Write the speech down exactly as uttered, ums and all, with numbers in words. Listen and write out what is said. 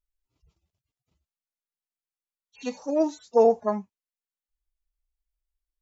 Чехол с током.